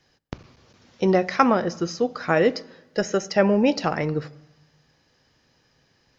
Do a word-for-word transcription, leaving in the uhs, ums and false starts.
In der Kammer ist es so kalt, dass das Thermometer eingefroren ist.